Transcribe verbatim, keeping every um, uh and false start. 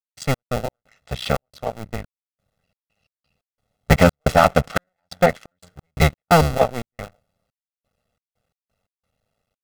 see the Lord to show us what we do. Because without the prayer aspect, we become what we do.